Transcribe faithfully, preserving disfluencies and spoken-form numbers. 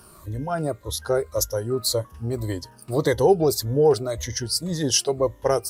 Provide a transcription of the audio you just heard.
внимание, пускай остаются медведи. Вот эту область можно чуть-чуть снизить, чтобы